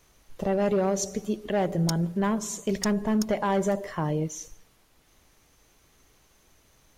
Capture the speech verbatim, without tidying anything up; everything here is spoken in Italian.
Tra i vari ospiti Redman, Nas e il cantante Isaac Hayes.